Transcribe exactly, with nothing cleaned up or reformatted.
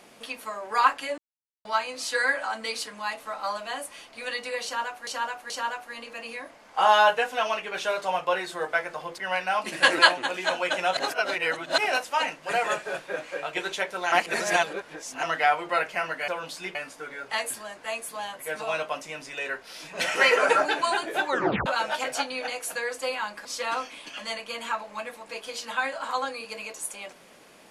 Thank you for rocking the Hawaiian shirt on Nationwide for all of us. Do you want to do a shout out for shout out for shout out for anybody here? Uh, definitely I want to give a shout out to all my buddies who are back at the hotel right now because they don't believe in waking up. Hey, that's fine. Whatever. I'll give the check to Lance. This is a camera guy. We brought a camera guy. Tell him sleep in studio. Excellent. Thanks, Lance. You guys will wind up on T M Z later. Great. We will look forward to um, catching you next Thursday on the show. And then again, have a wonderful vacation. How, how long are you going to get to stand?